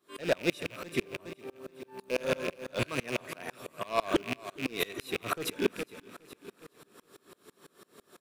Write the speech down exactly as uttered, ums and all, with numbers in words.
哎，两位喜欢喝酒吗？呃，孟岩老师爱喝啊，你也喜欢喝酒，喝酒，喝酒。